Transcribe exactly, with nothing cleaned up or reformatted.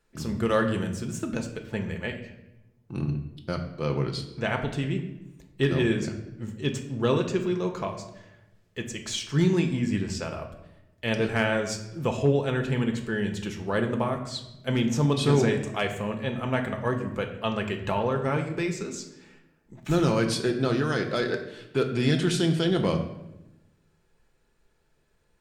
some good arguments. It is the best thing they make. Mm. Uh, what is the Apple T V? It oh, is. Yeah. It's relatively low cost. It's extremely easy to set up, and it has the whole entertainment experience just right in the box. I mean, someone's so, going to say it's iPhone, and I'm not going to argue, but on like a dollar value basis. No, no, it's it, no. You're right. I, the the interesting thing about